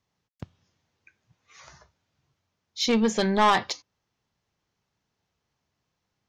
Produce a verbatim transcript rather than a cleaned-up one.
She was a knight.